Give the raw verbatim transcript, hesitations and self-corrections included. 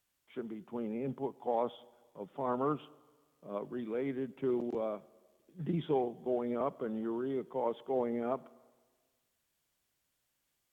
between the input costs of farmers uh, related to uh, diesel going up and urea costs going up.